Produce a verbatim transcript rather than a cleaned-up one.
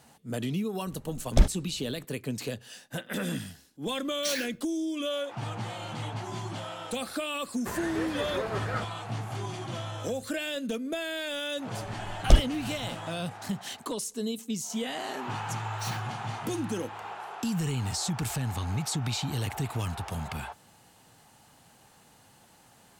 Met uw nieuwe warmtepomp van Mitsubishi Electric kunt je warmen en koelen. Dat gaat goed voelen. Hoog rendement. Allee, nu jij. Uh, kostenefficiënt. Punt erop. Iedereen is superfan van Mitsubishi Electric warmtepompen.